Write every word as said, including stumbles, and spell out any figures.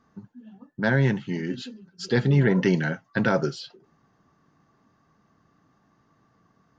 Marion Hughes, Stephanie Rendino and others.